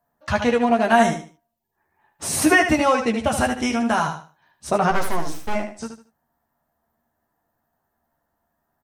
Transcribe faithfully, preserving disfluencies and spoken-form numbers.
欠けるものがない。すべてにおいて満たされているんだ。その話をしてずっと